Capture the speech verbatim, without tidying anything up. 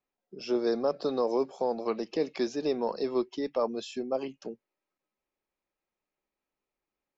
Je vais maintenant reprendre les quelques éléments évoqués par Monsieur Mariton.